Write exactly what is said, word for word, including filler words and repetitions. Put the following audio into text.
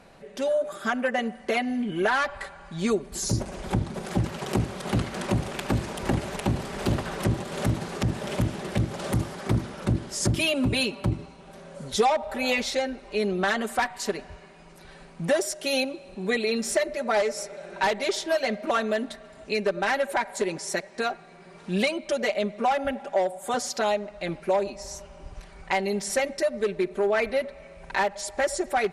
two hundred ten lakh youths. Scheme B, job creation in manufacturing. This scheme will incentivize additional employment in the manufacturing sector linked to the employment of first-time employees. An incentive will be provided at specified